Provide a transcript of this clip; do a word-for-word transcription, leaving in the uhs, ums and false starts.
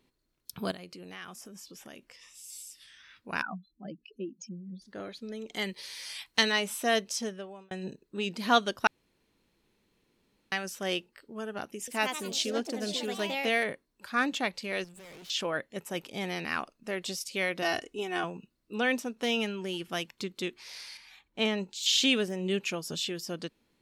what I do now. So this was like, wow, like eighteen years ago or something. And, and I said to the woman, we held the class. I was like, what about these cats? And she looked at them. She was like, their contract here is very short. It's like in and out. They're just here to, you know, learn something and leave, like do do. And she was in neutral, so she was so de-